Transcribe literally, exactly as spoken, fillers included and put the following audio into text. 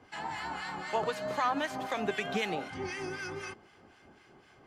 What was promised from the beginning